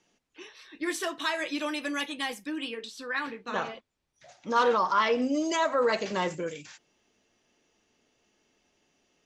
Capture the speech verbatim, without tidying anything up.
You're so pirate, you don't even recognize booty. You're just surrounded by no, it. Not at all. I never recognize booty.